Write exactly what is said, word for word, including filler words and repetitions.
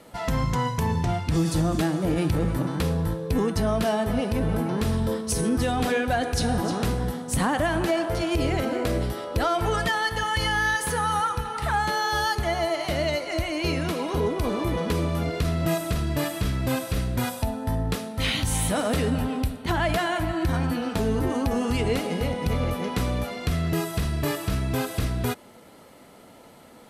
무정하네요 무정하네요 순정을 바쳐 사랑했기에 너무나도 야속하네요 낯설은 타양 항구에